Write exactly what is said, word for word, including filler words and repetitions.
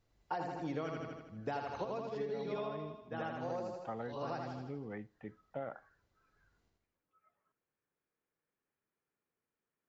از ایران درخواست شده یا درخواست خواهد شد.